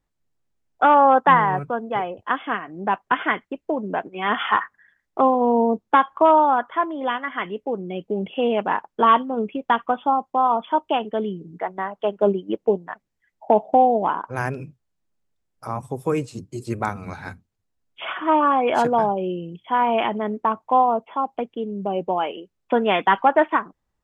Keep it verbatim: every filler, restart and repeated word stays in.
เออเอแต่ส่วนใหญ่ออาหารแบบอาหารญี่ปุ่นแบบเนี้ยค่ะเออตักก็ถ้ามีร้านอาหารญี่ปุ่นในกรุงเทพอะร้านหนึ่งที่ตักก็ชอบก็ชอบแกงกะหรี่เหมือนกันนะแกงกะหรี่ญี่ปุ่นอะโคโค่อะร้านอ๋อโคโค่อิจิอิจิบังเหรอฮะใช่อใช่ปะร่อยใช่อันนั้นตักก็ชอบไปกินบ่อยๆส่วนใหญ่ตักก็จะสั่ง